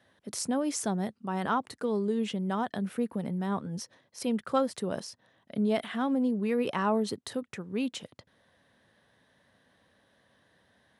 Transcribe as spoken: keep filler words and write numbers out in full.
Its snowy summit, by an optical illusion not unfrequent in mountains, seemed close to us, and yet how many weary hours it took to reach it!